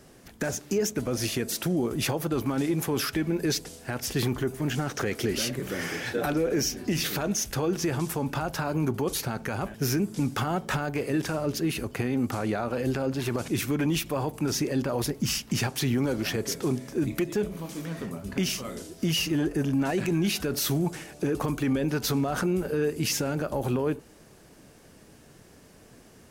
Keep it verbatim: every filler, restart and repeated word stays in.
Das Erste, was ich jetzt tue, ich hoffe, dass meine Infos stimmen, ist herzlichen Glückwunsch nachträglich. Danke, danke. Also es, ich fand's toll, Sie haben vor ein paar Tagen Geburtstag gehabt, sind ein paar Tage älter als ich, okay, ein paar Jahre älter als ich, aber ich würde nicht behaupten, dass Sie älter aussehen. Ich, ich habe Sie jünger geschätzt. Und äh, bitte, ich, ich äh, neige nicht dazu, äh, Komplimente zu machen. Äh, ich sage auch Leuten,